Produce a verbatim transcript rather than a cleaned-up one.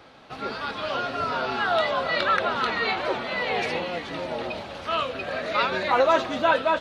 Ale baş güzel baş.